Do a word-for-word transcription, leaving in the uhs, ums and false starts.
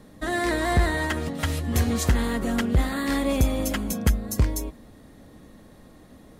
Não me estraga o lar.